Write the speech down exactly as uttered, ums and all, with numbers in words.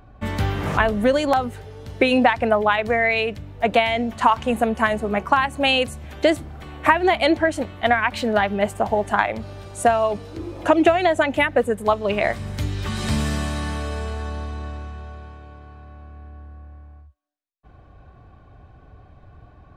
I really love being back in the library, again, talking sometimes with my classmates, just having that in-person interaction that I've missed the whole time. So come join us on campus, it's lovely here.